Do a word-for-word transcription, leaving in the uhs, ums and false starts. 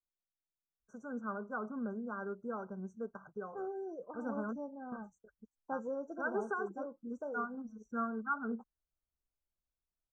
是正常的掉，就门牙都掉，感觉是被打掉了，对，而且好像天哪，我觉得这个牙齿就一直伤一直伤，你知道很苦。